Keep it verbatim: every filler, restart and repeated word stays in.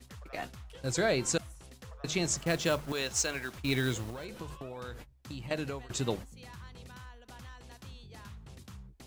again. That's right. So a chance to catch up with Senator Peters right before he headed over to the